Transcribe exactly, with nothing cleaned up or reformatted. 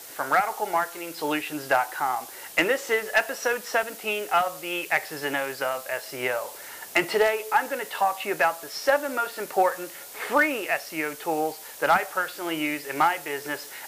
from Radical Marketing Solutions dot com, and this is episode seventeen of the X's and O's of S E O. And today I'm going to talk to you about the seven most important free S E O tools that I personally use in my business